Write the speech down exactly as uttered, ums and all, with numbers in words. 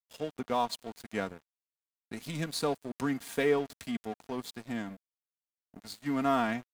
hold the gospel together, that he himself will bring failed people close to him. Because you and I,